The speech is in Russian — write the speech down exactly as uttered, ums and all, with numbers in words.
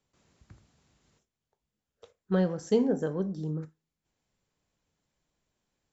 моего сына зовут дима